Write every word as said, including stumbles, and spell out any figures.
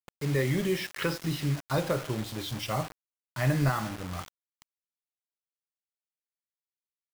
in der jüdisch-christlichen Altertumswissenschaft einen Namen gemacht.